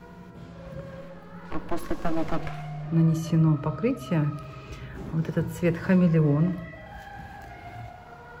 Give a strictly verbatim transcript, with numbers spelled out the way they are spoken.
После того, как нанесено покрытие, вот этот цвет хамелеон